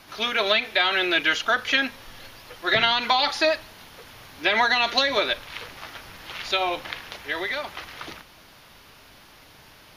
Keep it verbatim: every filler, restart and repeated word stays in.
include a link down in the description. We're going to unbox it, then we're going to play with it. So, here we go.